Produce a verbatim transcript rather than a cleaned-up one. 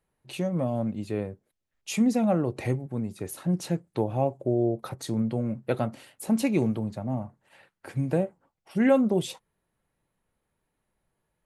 키우면 이제 취미생활로 대부분 이제 산책도 하고 같이 운동, 약간 산책이 운동이잖아. 근데 훈련도